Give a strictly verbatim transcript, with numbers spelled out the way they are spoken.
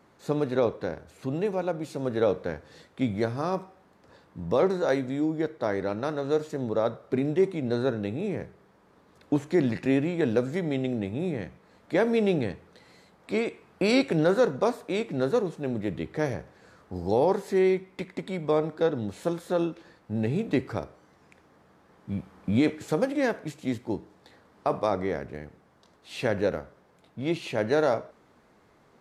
समझ रहा होता है, सुनने वाला भी समझ रहा होता है कि यहाँ बर्ड्स आई व्यू या तायराना नज़र से मुराद परिंदे की नज़र नहीं है, उसके लिटरेरी या लफ्जी मीनिंग नहीं है। क्या मीनिंग है कि एक नज़र, बस एक नज़र उसने मुझे देखा है, गौर से टिकटिकी बांधकर मुसलसल नहीं देखा। ये समझ गए आप इस चीज़ को। अब आगे आ जाएं, शाजरा। ये शाजरा